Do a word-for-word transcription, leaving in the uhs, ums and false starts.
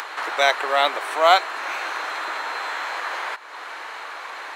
Go back around the front.